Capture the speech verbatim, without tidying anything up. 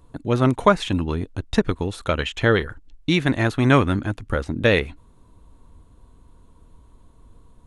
was unquestionably a typical Scottish Terrier, even as we know them at the present day.